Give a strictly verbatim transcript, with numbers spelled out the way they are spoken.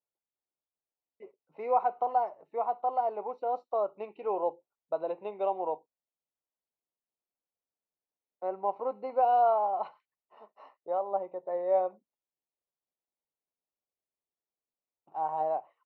في في واحد طلع في واحد طلع اللبوس يا اسطى اتنين كيلو وربع بدل اتنين جرام وربع. المفروض دي بقى يلا هي كانت ايام. آه